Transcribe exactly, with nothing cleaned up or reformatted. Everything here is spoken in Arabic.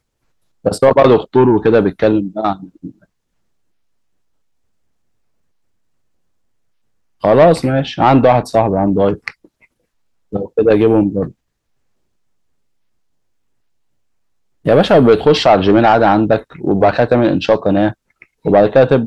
بس هو بقى دكتور وكده بيتكلم بقى عن. خلاص ماشي، عنده واحد صاحبي عنده ايفون، لو كده اجيبهم برضه. يا باشا بتخش على الجيميل عادي عندك، وبعد كده تعمل انشاء قناه، وبعد كده تبدا